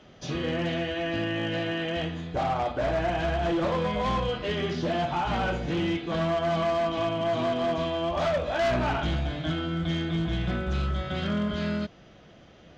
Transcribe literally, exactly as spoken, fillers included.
תקבלו איש החזיקו